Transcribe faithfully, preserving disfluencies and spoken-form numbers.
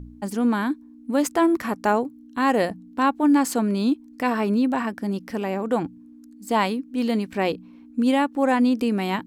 बाज्रुमा western घाटआव आरो पापनासमनि गाहायनि बाहागोनि खोलायाव दं, जाय बिलोनिफ्राय मीरापरानी दैमाया